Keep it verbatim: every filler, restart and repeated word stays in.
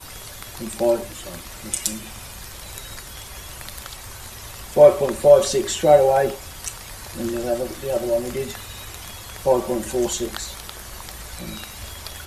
and five, sorry, five point five six straight away, and the other, the other one we did five point four six.